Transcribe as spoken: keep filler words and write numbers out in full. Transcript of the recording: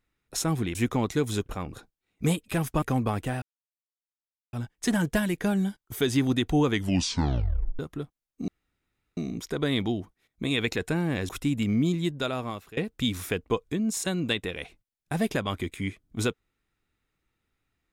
sans vous les vieux comptes-là vous prendre. Mais quand vous parlez de compte bancaire, tu sais, dans le temps à l'école, là, vous faisiez vos dépôts avec vos sous. C'était bien beau. Mais avec le temps, ça coûtait des milliers de dollars en frais, puis vous ne faites pas une scène d'intérêt. Avec la banque Q, vous